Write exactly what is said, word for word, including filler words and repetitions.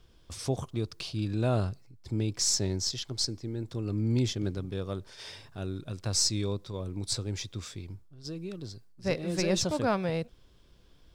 להפוך להיות קהילה, it makes sense, יש גם סנטימנט עולמי שמדבר על, על, על תעשיות או על מוצרים שיתופיים, וזה הגיע לזה. ו- זה, ויש זה פה גם